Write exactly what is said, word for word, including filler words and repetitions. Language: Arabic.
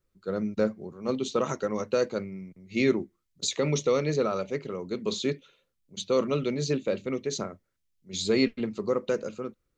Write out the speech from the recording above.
الكلام ده. ورونالدو الصراحة كان وقتها كان هيرو، بس كان مستواه نزل على فكرة. لو جيت بصيت مستوى رونالدو نزل في ألفين وتسعة، مش زي الانفجارة بتاعت ألفين وتسعة